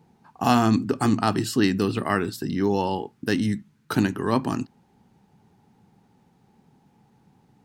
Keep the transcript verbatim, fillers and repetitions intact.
Um, um, obviously, those are artists that you all that you kind of grew up on.